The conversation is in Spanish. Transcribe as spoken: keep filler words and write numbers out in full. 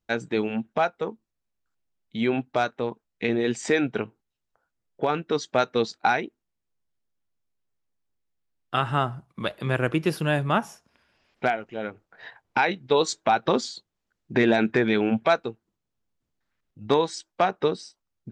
de un pato y un pato en el centro. ¿Cuántos patos hay? Ajá. ¿Me, me repites una vez más? Claro, claro. Hay dos patos delante de un pato. Dos patos